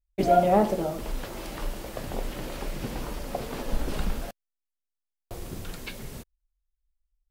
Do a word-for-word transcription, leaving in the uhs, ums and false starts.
Zijn eruit te lopen.